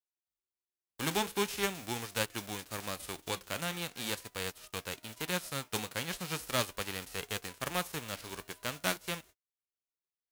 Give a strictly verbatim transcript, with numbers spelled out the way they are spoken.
В любом случае, будем ждать любую информацию от Konami, и если появится что-то интересное, то мы, конечно же, сразу поделимся этой информацией в нашей группе ВКонтакте.